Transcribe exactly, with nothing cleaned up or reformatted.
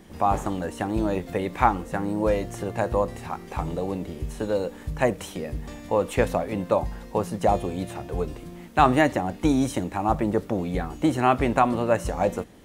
发生了像因为肥胖、像因为吃太多糖糖的问题、吃的太甜，或者缺少运动，或是家族遗传的问题。那我们现在讲的第一型糖尿病就不一样，第一型糖尿病他们说在小孩子